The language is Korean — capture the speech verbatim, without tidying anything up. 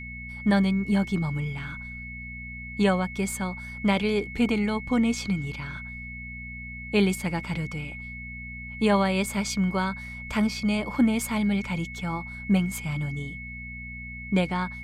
너는 여기 머물라. 여호와께서 나를 베델로 보내시느니라. 엘리사가 가로되 여호와의 사심과 당신의 혼의 삶을 가리켜 맹세하노니 내가